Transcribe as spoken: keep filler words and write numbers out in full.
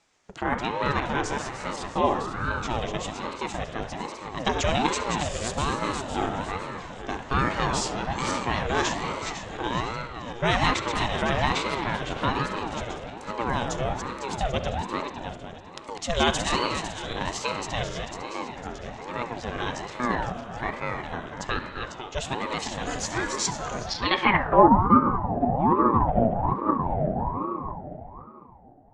Just